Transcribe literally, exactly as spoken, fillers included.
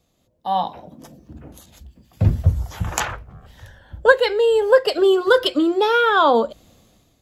all. Look at me, look at me, look at me now.